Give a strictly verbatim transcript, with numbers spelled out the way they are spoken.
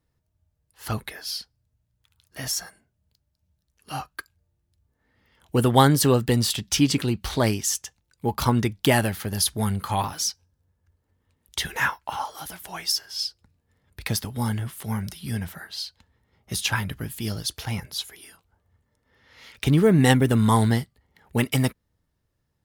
Focus. Listen. Look. Where the ones who have been strategically placed will come together for this one cause. Tune out all other voices, because the one who formed the universe is trying to reveal his plans for you. Can you remember the moment when in the